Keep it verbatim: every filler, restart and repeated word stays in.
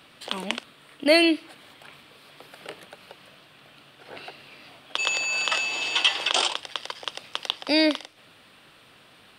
สองหนึ่งอืม